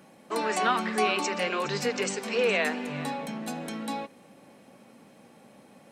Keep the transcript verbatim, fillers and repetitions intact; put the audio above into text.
was not created in order to disappear.